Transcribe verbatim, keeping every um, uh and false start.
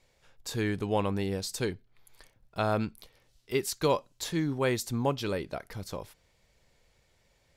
to the one on the E S two. Um, it's got two ways to modulate that cutoff.